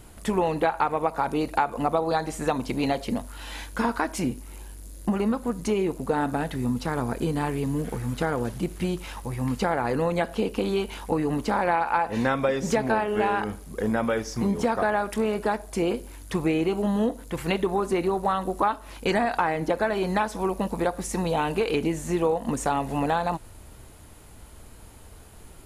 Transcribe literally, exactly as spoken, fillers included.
tulonda ababaka nga babuyandisiza mu kibiina kino. Kaakati muleme kuddeeyo kugamba nti oyo omukyala wa N R M, oyo omukyala wa D P, oyo omukyala anoonya keekeye, oyo omukyala njagala twegatte tubeere bumu tufune eddoboozi ery'obwanguka. Era njagala yenna asobola okunkubira ku ssimu yange eri zero musanvu munaana